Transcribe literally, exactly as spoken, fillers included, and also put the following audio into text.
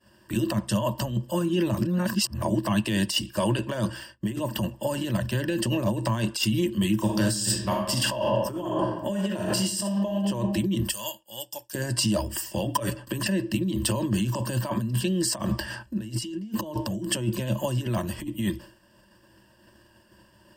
表達咗同愛爾蘭紐帶嘅持久力量。美國同愛爾蘭嘅呢一種紐帶始於美國嘅成立之初。佢話愛爾蘭之心幫助點燃咗我國嘅自由火炬，並且係點燃咗美國嘅革命精神。嚟自呢個島嶼嘅愛爾蘭血緣